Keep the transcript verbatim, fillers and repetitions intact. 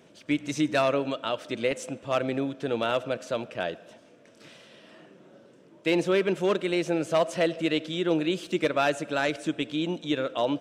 Ich bitte Sie darum auf die letzten paar Minuten um Aufmerksamkeit. Den soeben vorgelesenen Satz hält die Regierung richtigerweise gleich zu Beginn ihrer Antwort.